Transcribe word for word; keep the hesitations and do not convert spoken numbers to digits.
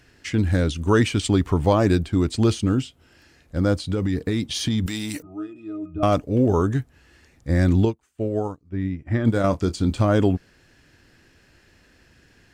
has graciously provided to its listeners, and that's W H C B radio dot org. And look for the handout that's entitled